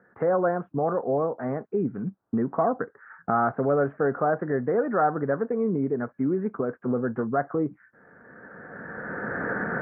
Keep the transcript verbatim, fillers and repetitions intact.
tail lamps, motor oil, and even new carpet. Uh, so whether it's for a classic or a daily driver, get everything you need in a few easy clicks delivered directly